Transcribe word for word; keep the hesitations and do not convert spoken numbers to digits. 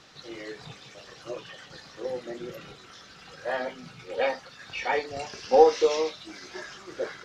Here, so many enemies. Iran, Iraq, China, Mordor,